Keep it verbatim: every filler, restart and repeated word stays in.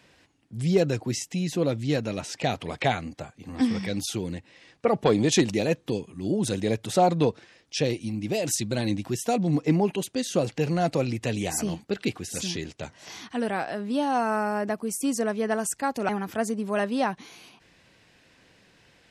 Via da quest'isola, via dalla scatola, canta in una sua canzone. Però poi invece il dialetto lo usa, il dialetto sardo c'è in diversi brani di quest'album e molto spesso alternato all'italiano. Sì, perché questa sì. scelta? Allora, via da quest'isola, via dalla scatola è una frase di Volavia.